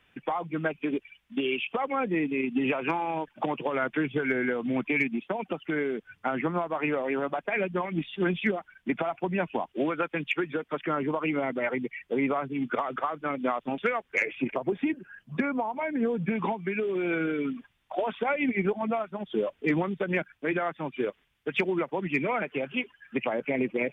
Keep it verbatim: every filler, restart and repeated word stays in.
je parle de mettre des, des je sais pas moi, des, des, des agents qui contrôlent un peu le, le montée et le descente, parce que un jour, on va arriver à la bataille là-dedans, mais sûr, sûr, hein, mais pas la première fois. On va attendre un petit peu, parce qu'un jour, il va arriver grave, grave dans, dans l'ascenseur, c'est pas possible. Deux mamans, mais deux grands vélos euh, cross là, ils vont dans l'ascenseur. Et moi, ça vient dans l'ascenseur. Quand tu roules la porte, je dis non, elle a interdit, mais pas elle a fait